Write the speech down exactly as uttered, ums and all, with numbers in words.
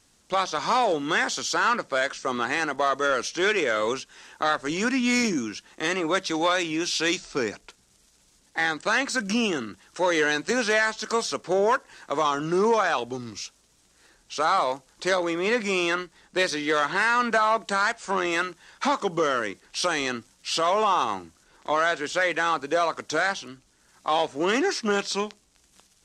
plus a whole mess of sound effects from the Hanna-Barbera studios are for you to use any which way you see fit. And thanks again for your enthusiastical support of our new albums. So, till we meet again, this is your hound dog type friend, Huckleberry, saying so long. Or as we say down at the delicatessen, auf Wiener Schnitzel.